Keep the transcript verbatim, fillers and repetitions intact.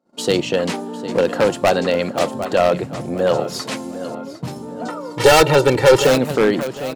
conversation with a coach by the name of Doug Mills. Doug has been coaching for